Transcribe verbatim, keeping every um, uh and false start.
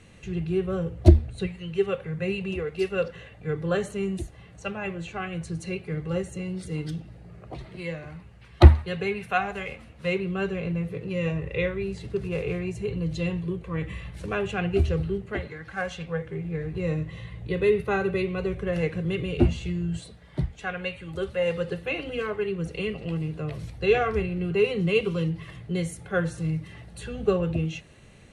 you to give up so you can give up your baby or give up your blessings. Somebody was trying to take your blessings, and yeah, your baby father, baby mother, and if, yeah, Aries, you could be an Aries hitting the gem blueprint. Somebody was trying to get your blueprint, your Akashic record here. Yeah, your baby father, baby mother could have had commitment issues, trying to make you look bad, but the family already was in on it though. They already knew. They enabling this person to go against you.